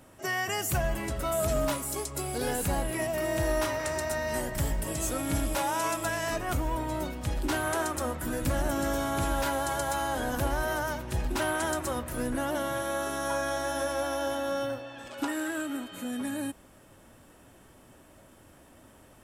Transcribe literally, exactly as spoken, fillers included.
तेरे सर को लगा के सुनता मैं रहूं नाम अपना, नाम अपना, नाम अपना।